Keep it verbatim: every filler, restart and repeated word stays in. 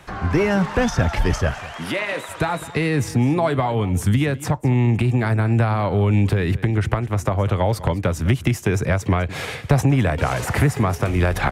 Der Besserquisser. Yes, das ist neu bei uns. Wir zocken gegeneinander und äh, ich bin gespannt, was da heute rauskommt. Das Wichtigste ist erstmal, dass Nilay da ist. Quizmaster Nilay.